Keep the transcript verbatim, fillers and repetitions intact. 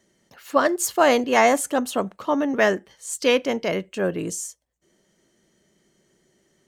Funds for N D I S comes from Commonwealth, state and territories.